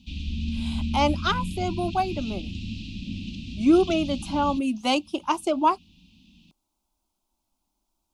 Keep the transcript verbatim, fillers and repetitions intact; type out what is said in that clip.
And I said, well, wait a minute. You mean to tell me they can't? I said, why